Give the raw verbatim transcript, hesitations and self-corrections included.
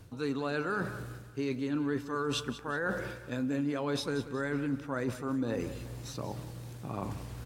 the letter, he again refers to prayer, and then he always says, brethren, pray for me. So, uh,